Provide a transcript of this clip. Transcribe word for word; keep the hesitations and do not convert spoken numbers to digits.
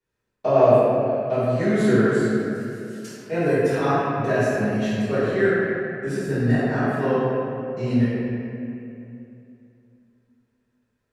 of of users and their top destinations. But here, this is the net outflow in